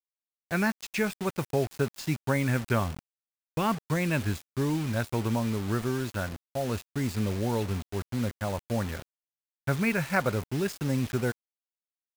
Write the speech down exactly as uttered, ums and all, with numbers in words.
And that's just what the folks at Sea Crane have done. Bob Crane and his crew, nestled among the rivers and tallest trees in the world in Fortuna, California, have made a habit of listening to their